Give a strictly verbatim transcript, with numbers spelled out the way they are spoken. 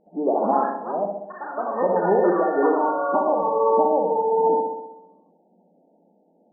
Như vậy ha. Có mong muốn đi ra vậy luôn.